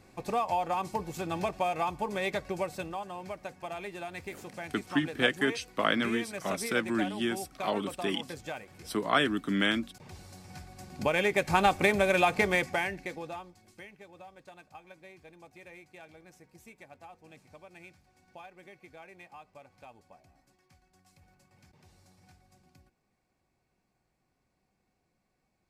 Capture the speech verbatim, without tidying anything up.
मथुरा और रामपुर दूसरे नंबर पर। रामपुर में एक अक्टूबर से नौ नवंबर तक पराली जलाने के एक सौ पैंतीस The prepackaged binaries are several years out of date, so I recommend. Bareilly के थाना प्रेम नगर इलाके में पेंट के गोदाम पेंट के गोदाम में अचानक आग लग गई। गनीमत ये रही कि आग लगने से किसी के हताहत होने की खबर नहीं। फायर ब्रिगेड की गाड़ी ने आग पर काबू पाया।